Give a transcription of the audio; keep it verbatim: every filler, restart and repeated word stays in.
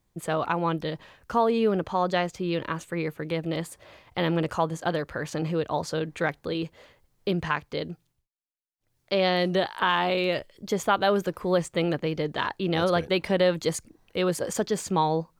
So I wanted to call you and apologize to you and ask for your forgiveness. And I'm going to call this other person who it also directly impacted. And I just thought that was the coolest thing that they did that, you know, That's like great. They could have just, it was such a small